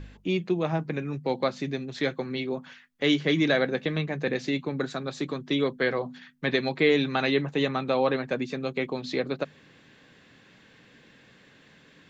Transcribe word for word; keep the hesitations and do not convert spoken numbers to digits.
y tú vas a aprender un poco así de música conmigo. Hey Heidi, la verdad es que me encantaría seguir conversando así contigo, pero me temo que el manager me está llamando ahora y me está diciendo que el concierto está